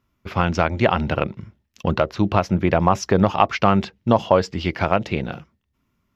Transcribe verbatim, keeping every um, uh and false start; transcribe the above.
gefallen, sagen die anderen. Und dazu passen weder Maske noch Abstand noch häusliche Quarantäne.